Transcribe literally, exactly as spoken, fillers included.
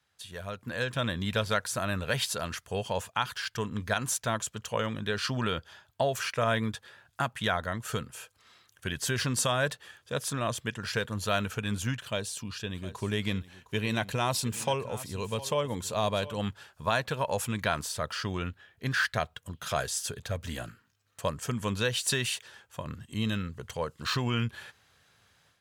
Sie erhalten Eltern in Niedersachsen einen Rechtsanspruch auf acht Stunden Ganztagsbetreuung in der Schule, aufsteigend ab Jahrgang fünf. Für die Zwischenzeit setzen Lars Mittelstädt und seine für den Südkreis zuständige Kollegin Verena Klaassen voll auf ihre Überzeugungsarbeit, um weitere offene Ganztagsschulen in Stadt und Kreis zu etablieren. Von fünfundsechzig von ihnen betreuten Schulen